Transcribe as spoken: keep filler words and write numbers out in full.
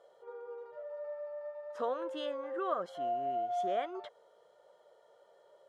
从今若许闲。